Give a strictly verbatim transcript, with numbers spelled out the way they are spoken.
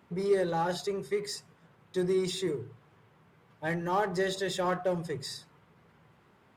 be a lasting fix to the issue, and not just a short-term fix.